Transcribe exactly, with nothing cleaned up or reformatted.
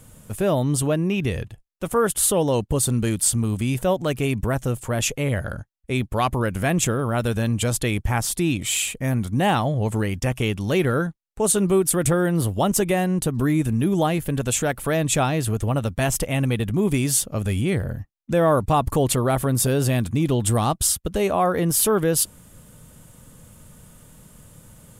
Films when needed. The first solo Puss in Boots movie felt like a breath of fresh air, a proper adventure rather than just a pastiche, and now, over a decade later, Puss in Boots returns once again to breathe new life into the Shrek franchise with one of the best animated movies of the year. There are pop culture references and needle drops, but they are in service